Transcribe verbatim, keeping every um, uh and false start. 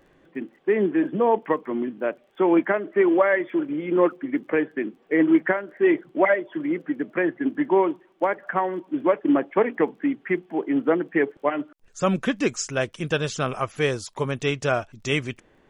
Then there's no problem with that. So we can't say why should he not be the president, and we can't say why should he be the president, because what counts is what the majority of the people in ZANU-P F want. Some critics, like international affairs commentator David